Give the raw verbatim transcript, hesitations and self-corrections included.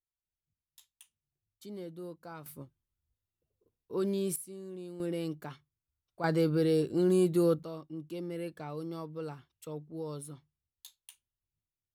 Chinedu Okafor, onyeisi nri nwere nkà, kwadebere nri dị ụtọ nke mere ka onye ọbụla chọkwuo ọzọ.